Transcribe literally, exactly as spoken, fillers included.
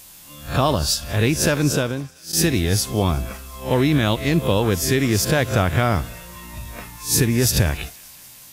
Call us at eight seven seven, Citius one or email info at citius tech dot com. Citius Tech.